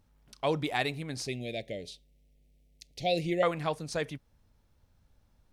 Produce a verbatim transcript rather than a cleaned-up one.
I would be adding him and seeing where that goes. Tyler Hero in health and safety.